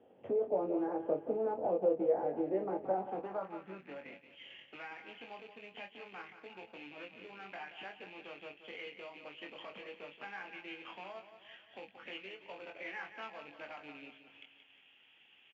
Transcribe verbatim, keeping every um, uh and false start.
توی قانون اساسیمون هم آزادی عقیده مطرح شده و وجود داره و اینکه ما بتونیم کسی رو محکوم بکنیم، حالا دیگه اونم در شرط مجازات که اعدام باشه به خاطر داشتن عقیده‌ای خاص، خب خیلی قابل، یعنی اصلا قابل قبول نیست.